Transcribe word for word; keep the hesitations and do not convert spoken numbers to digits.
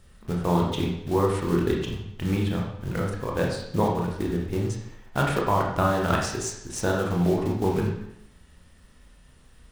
mythology were for religion Demeter, an earth goddess, not one of the Olympians, and for art Dionysus, the son of a mortal woman.